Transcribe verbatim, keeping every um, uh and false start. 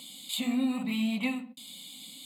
Shoo-be-doo.